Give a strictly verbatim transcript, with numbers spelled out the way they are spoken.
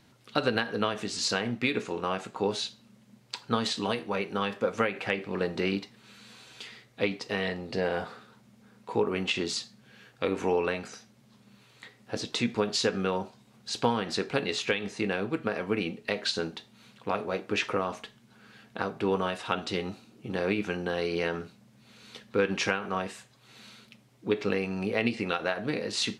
Other than that, the knife is the same. Beautiful knife, of course. Nice lightweight knife, but very capable indeed. Eight and uh, quarter inches overall length. Has a two point seven mil spine, so plenty of strength. You know, would make a really excellent lightweight bushcraft outdoor knife, hunting. You know, even a um, bird and trout knife, whittling, anything like that. It's